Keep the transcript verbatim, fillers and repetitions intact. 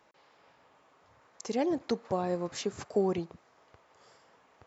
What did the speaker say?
ты реально тупая вообще в корень